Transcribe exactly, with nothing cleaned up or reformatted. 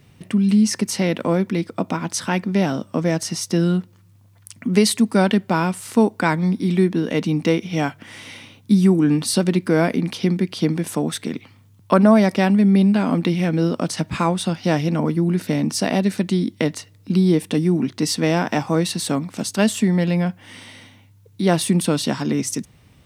du lige skal tage et øjeblik og bare trække vejret og være til stede. Hvis du gør det bare få gange i løbet af din dag her i julen, så vil det gøre en kæmpe, kæmpe forskel. Og når jeg gerne vil minde dig om det her med at tage pauser her hen over juleferien, så er det fordi, at lige efter jul desværre er højsæson for stresssygemeldinger. Jeg synes også, jeg har læst et